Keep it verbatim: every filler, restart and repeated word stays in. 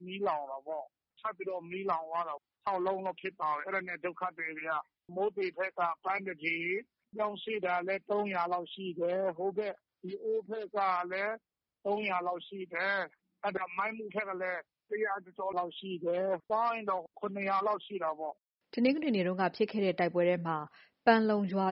မီးလောင်တာပေါ့ထပ်ပြီးတော့မီးလောင်သွားတာဆောက်လုံးတော့ဖြစ်သွားတယ်အဲ့ဒါနဲ့ဒုက္ခတွေကမိုးပေထက်ကပန်းတကြီးကြောင်းရှိတာလဲသုံးရာလောက်ရှိတယ်ဟိုဘက်ဒီအိုးဖက်ကလည်းသုံးရာလောက်ရှိတယ်အဲ့ဒါမိုင်းမှုဖက်ကလည်းတရားကျော်လောက်ရှိတယ်ပေါင်းတော့ခုနှစ်ရာလောက်ရှိတာပေါ့ဒီနေ့ကနေ့တုန်းကဖြစ်ခဲ့တဲ့တိုက်ပွဲထဲမှာပန်းလုံရွာ